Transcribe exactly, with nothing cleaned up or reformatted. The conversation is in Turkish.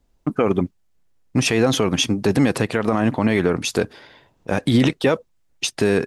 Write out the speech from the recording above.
Sordum. Bunu şeyden sordum. Şimdi dedim ya tekrardan aynı konuya geliyorum işte. Ya iyilik yap, işte